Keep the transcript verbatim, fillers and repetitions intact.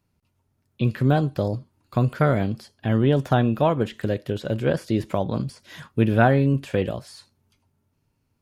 Incremental, concurrent, and real-time garbage collectors address these problems, with varying trade-offs.